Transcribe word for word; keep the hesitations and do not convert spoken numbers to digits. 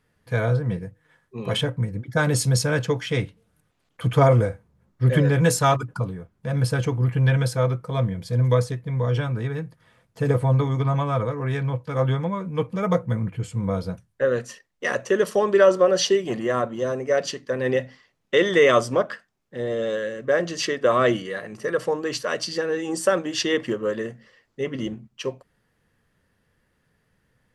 Terazi miydi? Hı. Başak mıydı? Bir tanesi mesela çok şey, tutarlı. Evet. Rutinlerine sadık kalıyor. Ben mesela çok rutinlerime sadık kalamıyorum. Senin bahsettiğin bu ajandayı ben telefonda uygulamalar var. Oraya notlar alıyorum ama notlara bakmayı unutuyorsun bazen. Evet. Ya telefon biraz bana şey geliyor abi. Yani gerçekten hani elle yazmak e, bence şey daha iyi yani. Telefonda işte açacağın hani insan bir şey yapıyor böyle ne bileyim çok